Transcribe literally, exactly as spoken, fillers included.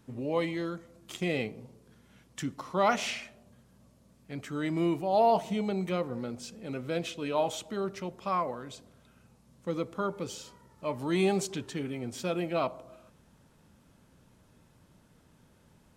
warrior king to crush and to remove all human governments and eventually all spiritual powers for the purpose of reinstituting and setting up